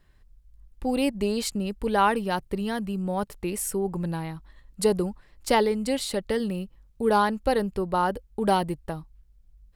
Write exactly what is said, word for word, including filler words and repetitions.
ਪੂਰੇ ਦੇਸ਼ ਨੇ ਪੁਲਾੜ ਯਾਤਰੀਆਂ ਦੀ ਮੌਤ 'ਤੇ ਸੋਗ ਮਨਾਇਆ ਜਦੋਂ ਚੈਲੇਂਜਰ ਸ਼ਟਲ ਨੇ ਉਡਾਣ ਭਰਨ ਤੋਂ ਬਾਅਦ ਉਡਾ ਦਿੱਤਾ।